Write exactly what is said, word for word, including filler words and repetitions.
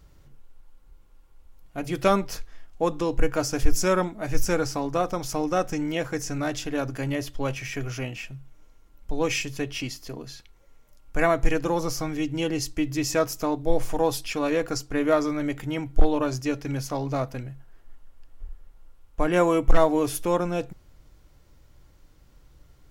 Адъютант отдал приказ офицерам, офицеры солдатам, солдаты нехотя начали отгонять плачущих женщин. Площадь очистилась. Прямо перед Розесом виднелись пятьдесят столбов, рост человека с привязанными к ним полураздетыми солдатами. По левую и правую стороны от